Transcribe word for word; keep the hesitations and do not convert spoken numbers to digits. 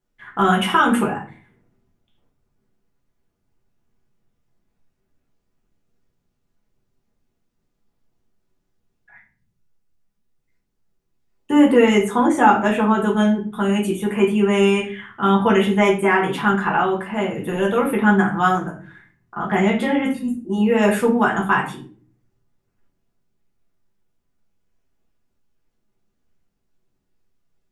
呃，唱出来。对对，从小的时候就跟朋友一起去 K T V，嗯、或者是在家里唱卡拉 OK，我觉得都是非常难忘的。啊、感觉真的是听音乐说不完的话题。